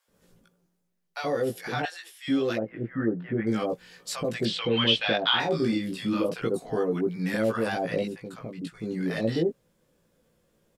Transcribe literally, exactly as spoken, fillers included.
Or if, how does it feel like if you were giving up something so much that I believed you loved to the core would never have anything come between you and it?